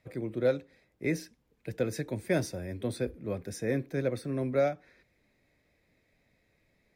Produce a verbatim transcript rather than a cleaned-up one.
El parque cultural es restablecer confianza. Entonces, los antecedentes de la persona nombrada